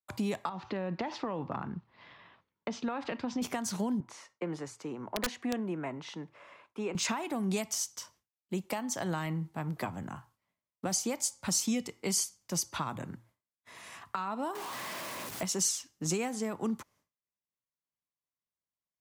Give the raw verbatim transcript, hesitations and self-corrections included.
die auf der Death Row waren. Es läuft etwas nicht ganz rund im System und das spüren die Menschen. Die Entscheidung jetzt liegt ganz allein beim Governor. Was jetzt passiert, ist das Pardon. Aber es ist sehr, sehr unpolitisch.